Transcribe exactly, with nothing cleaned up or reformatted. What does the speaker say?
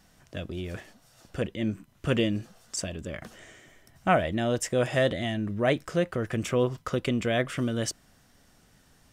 that we uh, put in put inside of there. All right, now let's go ahead and right click or control click and drag from this